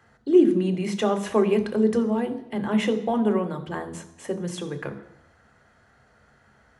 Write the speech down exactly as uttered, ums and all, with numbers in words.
Leave me these charts for yet a little while, and I shall ponder on our plans, said Mister Wicker.